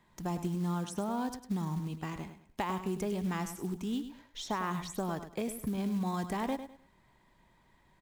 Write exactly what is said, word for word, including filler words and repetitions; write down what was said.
و دینارزاد نام میبره. به عقیده مسعودی شهرزاد اسم مادر